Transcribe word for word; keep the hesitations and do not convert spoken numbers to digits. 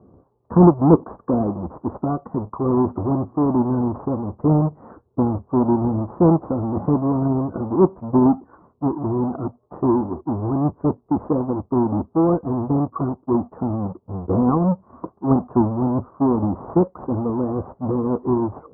kind of mixed guidance. The stock had closed one forty-nine seventeen, down forty-nine cents on the headline of its beat. It ran up to one fifty-seven thirty-four and then promptly turned down, went to one forty-six, and the last there is